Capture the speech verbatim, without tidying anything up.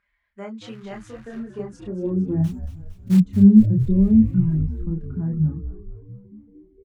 Then she nestled them against her warm breast and turned adoring eyes toward the Cardinal.